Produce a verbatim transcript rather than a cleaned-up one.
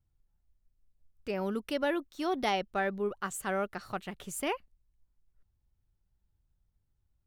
তেওঁলোকে বাৰু কিয় ডায়েপাৰবোৰ আচাৰৰ কাষত ৰাখিছে?